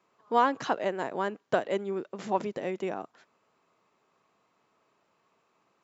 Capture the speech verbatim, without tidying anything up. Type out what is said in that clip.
one cup and like one third and you vomited everything out